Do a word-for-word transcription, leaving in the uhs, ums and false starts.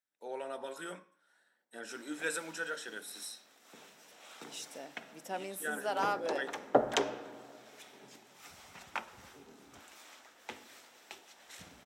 Oğlana bakıyorum. Yani şöyle üflesem uçacak şerefsiz. İşte vitaminsizler yani, abi. Olay.